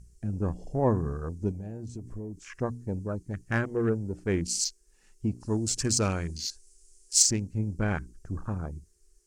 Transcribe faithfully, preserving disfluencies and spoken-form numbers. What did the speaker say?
and the horror of the man's approach struck him like a hammer in the face. He closed his eyes, sinking back to hide.